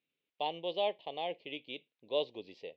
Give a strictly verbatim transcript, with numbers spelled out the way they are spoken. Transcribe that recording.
পাণবজাৰ থানাৰ খিৰিকীত গছ গজিছে।